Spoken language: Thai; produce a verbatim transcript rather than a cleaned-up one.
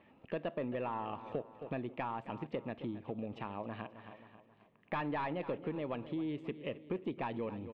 ก็จะเป็นเวลาหกนาฬิกาสามสิบเจ็ดนาทีหกโมงเช้านะฮะการย้ายเนี่ยเกิดขึ้นในวันที่สิบเอ็ดพฤศจิกายน